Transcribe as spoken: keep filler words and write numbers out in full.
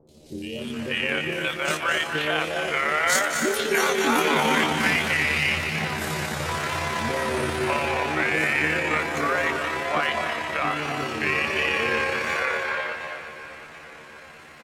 The end of every chapter. Oh, may the great white duck be